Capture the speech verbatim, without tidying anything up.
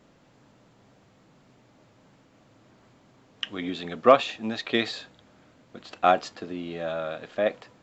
We're using a brush in this case, which adds to the uh, effect.